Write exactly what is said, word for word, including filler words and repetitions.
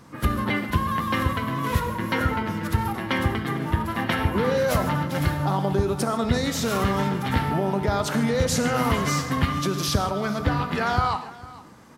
I'm a little town of nation, one of God's creations, just a shadow in the dark, yeah.